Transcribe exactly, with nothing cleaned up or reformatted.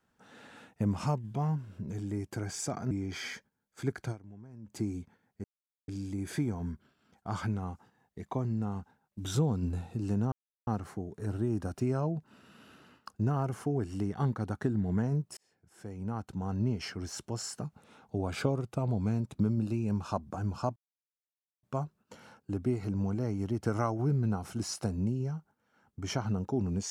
imħabba li tressaqniex fl-iktar mumenti li fihom aħna ikonna bżonn li narfu r-rieda tiegħu, narfu li anka dak il-mument fejn għad m'għandniex risposta huwa xorta mument mimli imħabba imħabba li bih il-Mulej jrid irawwimna fl-istennija biex aħna nkunu nis